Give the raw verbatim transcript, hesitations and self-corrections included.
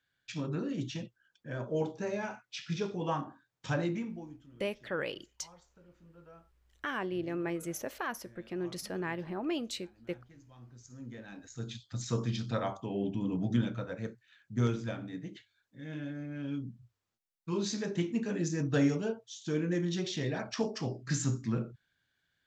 çalışmadığı için e, ortaya çıkacak olan talebin boyutunu decorate. Fars tarafında da Ah, Lilian, mas isso é fácil, porque no dicionário realmente de- Merkez Bankası'nın genelde saçı- satıcı tarafta olduğunu bugüne kadar hep gözlemledik. E, dolayısıyla teknik analize dayalı söylenebilecek şeyler çok çok kısıtlı.